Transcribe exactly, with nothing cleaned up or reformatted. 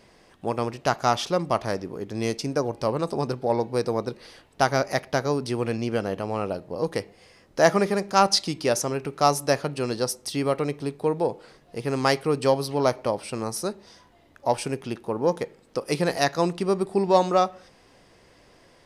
মোটামুটি টাকা আসলাম পাঠিয়ে দিব, এটা নিয়ে চিন্তা করতে হবে না তোমাদের। পলক ভাই তোমাদের টাকা এক টাকাও জীবনে নিবে না, এটা মনে রাখবো। ওকে, তো এখন এখানে কাজ কী কী আছে আমরা একটু কাজ দেখার জন্য জাস্ট থ্রি বাটনে ক্লিক করব। এখানে মাইক্রো জবস বলে একটা অপশন আছে, অপশনে ক্লিক করব। ওকে, তো এখানে অ্যাকাউন্ট কীভাবে খুলবো আমরা,